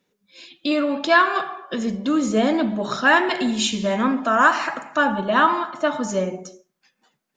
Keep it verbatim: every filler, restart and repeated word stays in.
Iruka d dduzan n uxxam yecban ameṭreḥ, ṭṭabla taxuzant.